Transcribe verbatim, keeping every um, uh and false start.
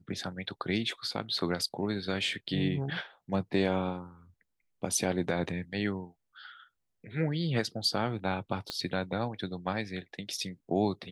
um pensamento crítico, sabe, sobre as coisas. Acho que Uhum. manter a parcialidade é meio ruim, irresponsável da parte do cidadão e tudo mais. Ele tem que se impor, tem